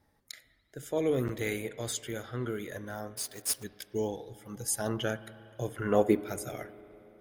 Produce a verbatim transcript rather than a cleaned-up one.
The following day Austria-Hungary announced its withdrawal from the Sanjak of Novi Pazar.